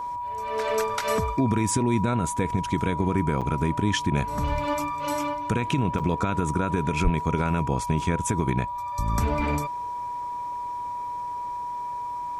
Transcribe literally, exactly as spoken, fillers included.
U Briselu i danas tehnički pregovori Beograda i Prištine. Prekinuta blokada zgrade državnih organa Bosne i Hercegovine.